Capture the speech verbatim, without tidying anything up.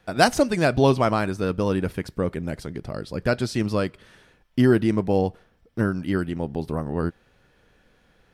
That's something that blows my mind, is the ability to fix broken necks on guitars. Like that just seems like irredeemable, or irredeemable is the wrong word.